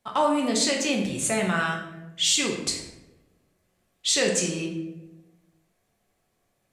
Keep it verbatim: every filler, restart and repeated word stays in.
奥运的射箭比赛吗 ？Shoot， 射击。